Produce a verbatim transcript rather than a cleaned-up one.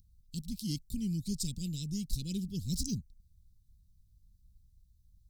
আপনি কি এক্ষুনি মুখে চাপা না দিয়ে খাবারের উপর হাঁচলেন?